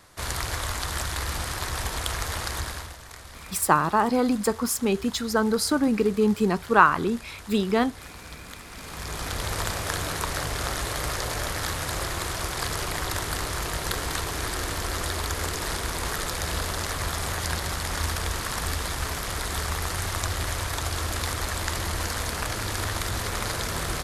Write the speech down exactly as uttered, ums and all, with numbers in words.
Sara realizza cosmetici usando solo ingredienti naturali, vegan